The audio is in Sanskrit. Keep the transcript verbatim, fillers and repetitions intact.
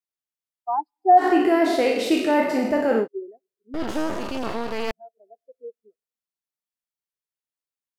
पाश्चात्तिकशैक्षिकचिन्तकरूपेण रूड्स् इति महोदयः प्रवर्तते स्म।